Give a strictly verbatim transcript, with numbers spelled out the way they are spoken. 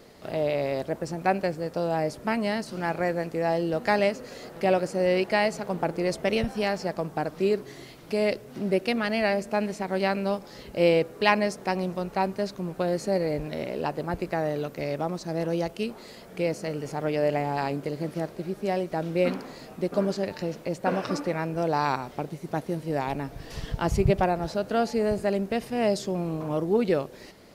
Eh, representantes de toda España, es una red de entidades locales que a lo que se dedica es a compartir experiencias y a compartir que, de qué manera están desarrollando eh, planes tan importantes como puede ser en eh, la temática de lo que vamos a ver hoy aquí, que es el desarrollo de la inteligencia artificial y también de cómo se, estamos gestionando la participación ciudadana. Así que para nosotros y desde el INPEFE es un orgullo